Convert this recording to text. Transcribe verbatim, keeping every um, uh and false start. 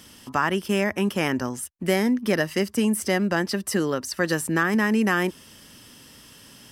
body care, and candles. Then get a fifteen-stem bunch of tulips for just nine ninety-nine.